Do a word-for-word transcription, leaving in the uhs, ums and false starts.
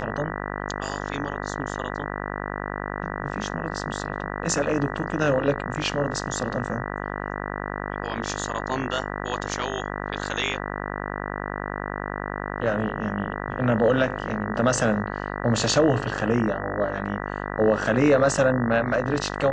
سرطان؟ اه في مرض اسمه السرطان. مفيش مرض اسمه السرطان، اسأل أي دكتور كده هيقول لك مفيش مرض اسمه السرطان فعلا. هو مش السرطان ده هو تشوه في الخلية؟ يعني يعني أنا بقول لك يعني أنت مثلا، هو مش تشوه في الخلية، هو يعني هو خلية مثلا ما ما قدرتش تكون